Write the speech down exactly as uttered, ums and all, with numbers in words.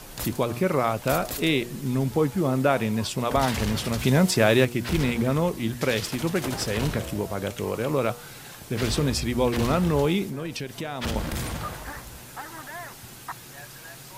di qualche rata e non puoi più andare in nessuna banca, in nessuna finanziaria che ti negano il prestito perché sei un cattivo pagatore. Allora le persone si rivolgono a noi, noi cerchiamo